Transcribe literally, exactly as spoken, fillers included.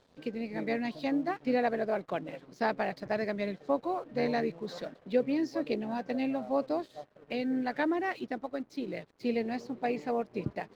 que tiene que cambiar una agenda, tira la pelota al córner, o sea, para tratar de cambiar el foco de la discusión. Yo pienso que no va a tener los votos en la Cámara y tampoco en Chile. Chile no es un país abortista.